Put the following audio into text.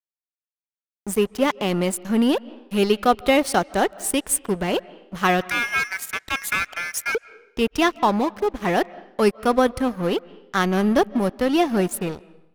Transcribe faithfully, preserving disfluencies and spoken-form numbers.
যেতিয়া M S ধোনীয়ে helicopter শ্বটত six কোবাই ভাৰতক তেতিয়া সমগ্ৰ ভাৰত ঐক্যবদ্ধ হৈ আনন্দত মতলীয়া হৈছিল।